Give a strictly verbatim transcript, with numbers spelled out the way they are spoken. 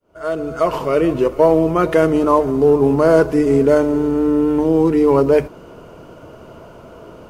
أن أخرج قومك من الظلمات إلى النور وذكر